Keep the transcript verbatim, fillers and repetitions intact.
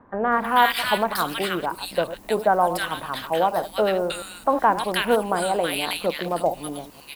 หน้าถ้าเขามาถามกูอีกอะเดี๋ยวกูจะลองถามถามเขาว่าแบบเออต้องการคนเพิ่มไหมอะไรเงี้ยเผื่อกูมาบอกมึงไง